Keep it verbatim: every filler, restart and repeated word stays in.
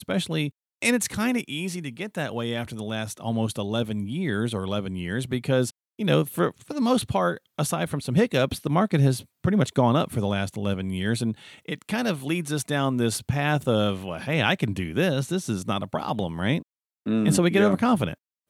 especially, and it's kind of easy to get that way after the last almost eleven years or eleven years because, you know, for, for the most part, aside from some hiccups, the market has pretty much gone up for the last eleven years. And it kind of leads us down this path of, well, hey, I can do this. This is not a problem, right? Mm, and so we get yeah. overconfident.